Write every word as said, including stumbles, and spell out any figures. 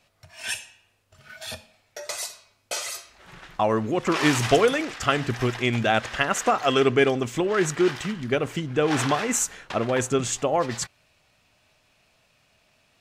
Our water is boiling, time to put in that pasta. A little bit on the floor is good too, you gotta feed those mice, otherwise they'll starve. It's